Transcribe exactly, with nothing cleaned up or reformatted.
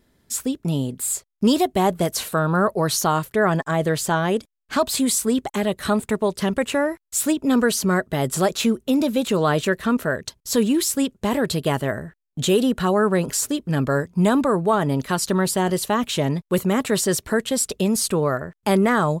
Sleep needs. Need a bed that's firmer or softer on either side? Helps you sleep at a comfortable temperature? Sleep Number Smart Beds let you individualize your comfort, so you sleep better together. J D Power ranks Sleep Number number one in customer satisfaction with mattresses purchased in-store. And now,